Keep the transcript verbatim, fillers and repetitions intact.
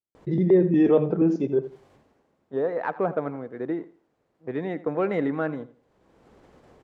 Jadi dia di ruang terus gitu. Ya, akulah temanmu itu. Jadi jadi nih kumpul nih lima nih.